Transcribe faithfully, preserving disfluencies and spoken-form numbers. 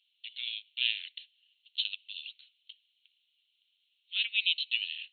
to go back to the book. Why do we need to do that?